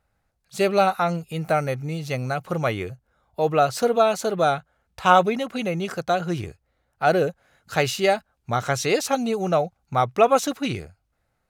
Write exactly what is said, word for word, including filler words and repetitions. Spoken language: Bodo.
जेब्ला आं इन्टारनेटनि जेंना फोरमायो अब्ला सोरबा सोरबा थाबैनो फैनायनि खोथा होयो आरो खायसेया माखासे साननि उनाव माब्लाबासो फैयो।